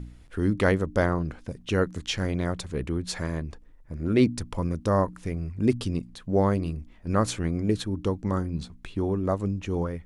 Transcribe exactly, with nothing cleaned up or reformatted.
Prue gave a bound that jerked the chain out of Edward's hand, and leaped upon the dark thing, licking it, whining, and uttering little dog moans of pure love and joy.